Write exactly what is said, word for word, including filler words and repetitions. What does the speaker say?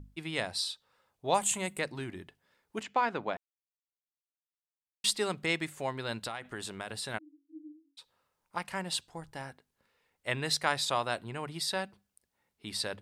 T V S, watching it get looted, which, by the way, stealing baby formula and diapers and medicine, I kind of support that. And this guy saw that, and you know what he said? He said,